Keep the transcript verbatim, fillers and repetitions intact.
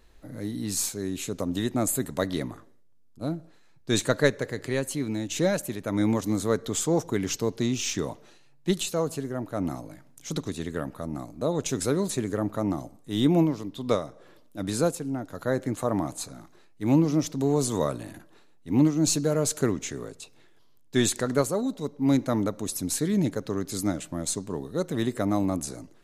из еще там девятнадцатого века богема. Да? То есть какая-то такая креативная часть, или там ее можно назвать тусовкой, или что-то еще. Ты читал телеграм-каналы. Что такое телеграм-канал? Да, вот человек завел телеграм-канал, и ему нужен туда обязательно какая-то информация. Ему нужно, чтобы его звали. Ему нужно себя раскручивать. То есть, когда зовут, вот мы там, допустим, с Ириной, которую ты знаешь, моя супруга, когда-то вели канал на Дзен.